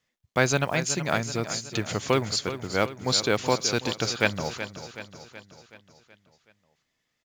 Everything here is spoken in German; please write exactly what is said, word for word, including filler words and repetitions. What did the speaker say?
Bei seinem einzigen Einsatz, dem Verfolgungswettbewerb, musste er vorzeitig das Rennen aufgeben.